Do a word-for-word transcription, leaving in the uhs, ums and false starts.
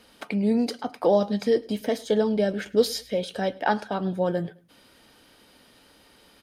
genügend Abgeordnete die Feststellung der Beschlussfähigkeit beantragen wollen.